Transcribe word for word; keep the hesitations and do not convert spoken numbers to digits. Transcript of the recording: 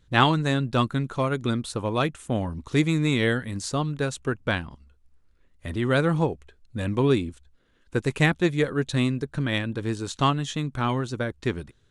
Now and then Duncan caught a glimpse of a light form cleaving the air in some desperate bound, and he rather hoped than believed that the captive yet retained the command of his astonishing powers of activity.